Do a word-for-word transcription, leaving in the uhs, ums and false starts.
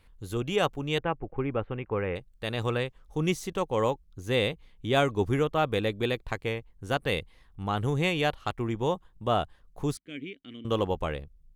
যদি আপুনি এটা পুখুৰী বাছনি কৰে, তেনেহ'লে সুনিশ্চিত কৰক যে ইয়াৰ গভীৰতা বেলেগ বেলেগ থাকে যাতে মানুহে ইয়াত সাঁতুৰিব বা খোজ কাঢ়ি আনন্দ ল'ব পাৰে।